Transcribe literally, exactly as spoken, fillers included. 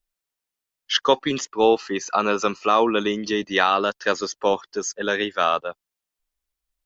Sco pigns profis han els anflau la lingia ideala tras las portas ella rivada.